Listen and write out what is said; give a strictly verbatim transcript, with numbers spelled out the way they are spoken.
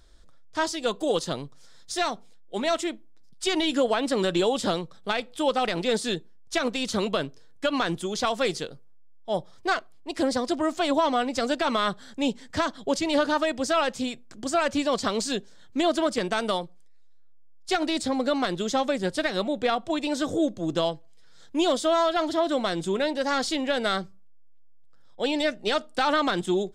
它是一个过程，是要我们要去建立一个完整的流程来做到两件事：降低成本跟满足消费者。哦，那你可能想，这不是废话吗？你讲这干嘛？你看，我请你喝咖啡，不是要来提，不是要来提这种尝试，没有这么简单的哦。降低成本跟满足消费者这两个目标不一定是互补的哦。你有时候要让消费者满足，那你得他的信任啊。哦，因为你要你要达到他满足，